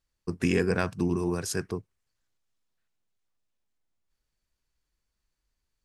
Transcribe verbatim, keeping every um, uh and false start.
होती है अगर आप दूर हो घर से तो।